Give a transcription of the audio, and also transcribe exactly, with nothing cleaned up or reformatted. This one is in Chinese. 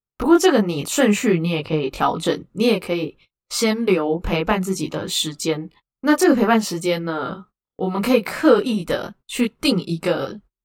不过这个你顺序你也可以调整，你也可以先留陪伴自己的时间。那这个陪伴时间呢，我们可以刻意的去定一个